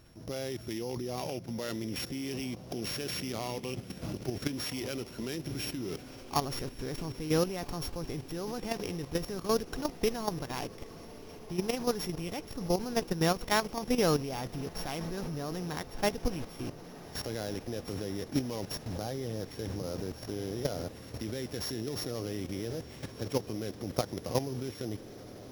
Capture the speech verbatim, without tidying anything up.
Veolia, Openbaar Ministerie, concessiehouder, de provincie en het gemeentebestuur. Alle chauffeurs van Veolia Transport in Tilburg hebben in de bus een rode knop binnen handbereik. Hiermee worden ze direct verbonden met de meldkamer van Veolia, die op zijn beurt melding maakt bij de politie. Het is toch eigenlijk net als dat je iemand bij je hebt, zeg maar. Dus uh, ja, je weet dat ze heel snel reageren. Het is op het moment contact met de andere bus en ik